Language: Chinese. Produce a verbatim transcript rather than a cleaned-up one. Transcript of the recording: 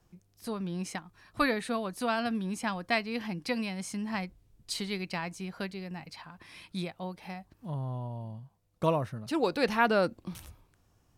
做冥想，或者说我做完了冥想，我带着一个很正念的心态吃这个炸鸡喝这个奶茶也 OK。 哦，高老师呢？其实我对他的